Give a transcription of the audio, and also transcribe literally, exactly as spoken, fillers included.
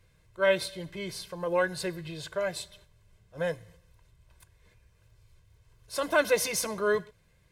Grace to you and peace from our Lord and Savior Jesus Christ. Amen. Sometimes I see some group